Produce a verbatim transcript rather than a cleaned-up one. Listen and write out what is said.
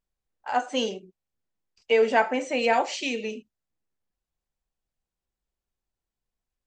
Assim, eu já pensei em ir ao Chile.